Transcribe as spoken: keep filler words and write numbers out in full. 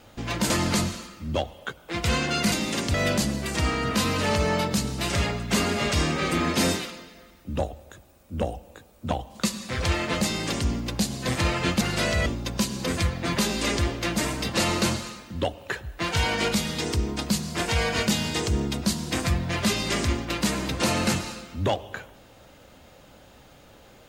Doc. Doc, doc, doc. Doc. Doc.